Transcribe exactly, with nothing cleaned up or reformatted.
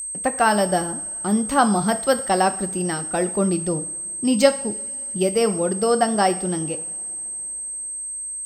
ಗತಕಾಲದ ಅಂಥ ಮಹತ್ವದ್ ಕಲಾಕೃತಿನ ಕಳ್ಕೊಂಡಿದ್ದು ನಿಜಕ್ಕೂ ಎದೆ ಒಡ್ದೋದಂಗಾಯ್ತು ನಂಗೆ.